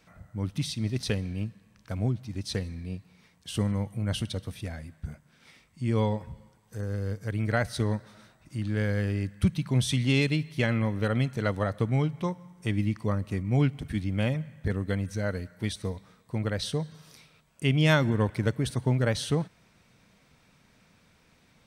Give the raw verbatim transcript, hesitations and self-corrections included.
moltissimi decenni, da molti decenni, sono un associato F I A I P. Io eh, ringrazio il, tutti i consiglieri che hanno veramente lavorato molto, e vi dico anche molto più di me, per organizzare questo congresso, e mi auguro che da questo congresso